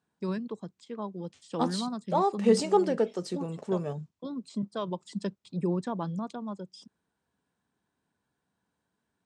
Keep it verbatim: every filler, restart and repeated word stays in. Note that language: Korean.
여행도 같이 가고 와 진짜 아 얼마나 진짜? 배신감 재밌었는지. 들겠다 어 지금 진짜 그러면. 어 진짜 막 진짜 기 여자 만나자마자 진